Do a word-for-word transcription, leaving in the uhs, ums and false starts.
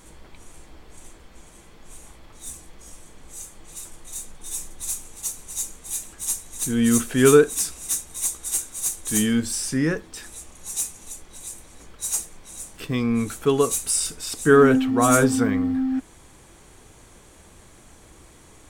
Do you feel it? Do you see it? King Philip's spirit rising.